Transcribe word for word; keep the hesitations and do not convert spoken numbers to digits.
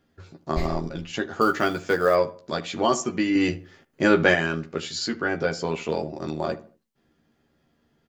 Um, and tr- her trying to figure out, like, she wants to be in a band, but she's super antisocial and like